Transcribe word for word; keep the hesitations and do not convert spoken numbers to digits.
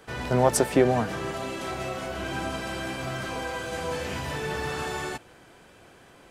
Then what's a few more?